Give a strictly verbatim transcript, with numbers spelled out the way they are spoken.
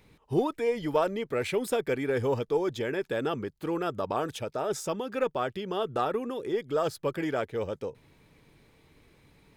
હું તે યુવાનની પ્રશંસા કરી રહ્યો હતો જેણે તેના મિત્રોના દબાણ છતાં સમગ્ર પાર્ટીમાં દારૂનો એક ગ્લાસ પકડી રાખ્યો હતો.